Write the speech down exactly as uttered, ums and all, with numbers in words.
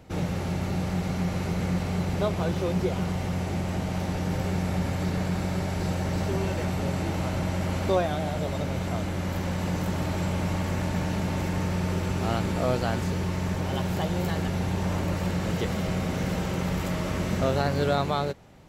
那盘休假，休了两个地方。对啊，怎么那么长？好了，二三四。好了，三一三了。再见。二三四乱放。